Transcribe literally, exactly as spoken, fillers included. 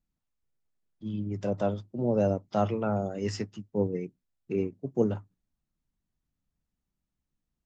y tratar como de adaptarla a ese tipo de, de cúpula.